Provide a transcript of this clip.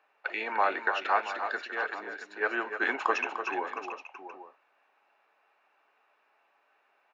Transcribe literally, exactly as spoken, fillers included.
ehemaliger Staatssekretär im Ministerium für Infrastruktur.